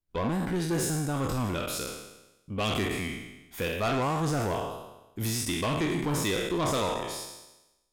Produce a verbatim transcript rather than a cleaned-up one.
Pas mal plus de scènes dans votre enveloppe, ça. BanqueQ. Faites valoir vos avoirs. Visitez banque q point c a pour en savoir plus.